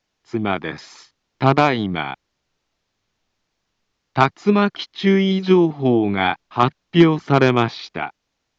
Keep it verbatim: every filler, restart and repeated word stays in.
妻です。ただいま。竜巻注意情報が発表されました。